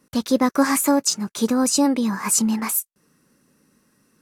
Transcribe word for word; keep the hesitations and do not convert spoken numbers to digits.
敵爆破装置の起動準備を始めます。